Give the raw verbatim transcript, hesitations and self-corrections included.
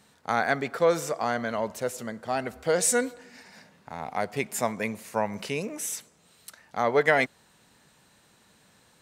Uh, and because I'm an Old Testament kind of person, uh, I picked something from Kings. Uh, we're going